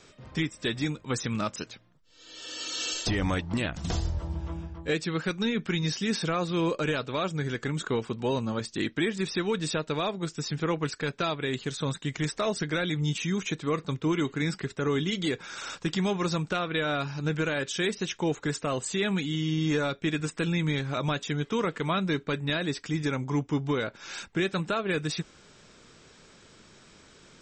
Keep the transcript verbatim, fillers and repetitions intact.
тридцать один восемнадцать. Тема дня. Эти выходные принесли сразу ряд важных для крымского футбола новостей. Прежде всего, десятого августа Симферопольская Таврия и Херсонский Кристалл сыграли в ничью в четвертом туре украинской второй лиги. Таким образом, Таврия набирает шесть очков, Кристалл семь, и перед остальными матчами тура команды поднялись к лидерам группы «Б». При этом Таврия до сих пор